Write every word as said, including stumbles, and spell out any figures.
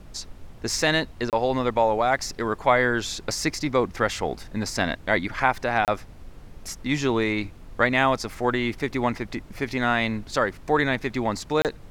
The Senate is a whole nother ball of wax. It requires a sixty vote threshold in the Senate. All right, you have to have, usually, right now it's a forty, fifty-one, fifty, fifty-nine, sorry, forty-nine fifty-one split.